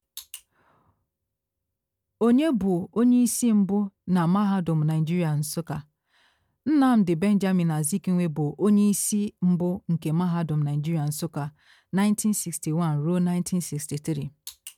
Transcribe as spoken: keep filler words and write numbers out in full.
Onye bụ onyeisi mbụ na Mahadum Nigeria Nsụka? Nnamdi Benjamin Azikiwe bụ onyeisi mbụ nke Mahadum Nigeria Nsụka nineteen sixty-one ruo nineteen sixty-three.